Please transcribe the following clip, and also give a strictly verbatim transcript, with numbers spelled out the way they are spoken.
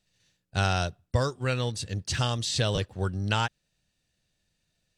Uh, Burt Reynolds and Tom Selleck were not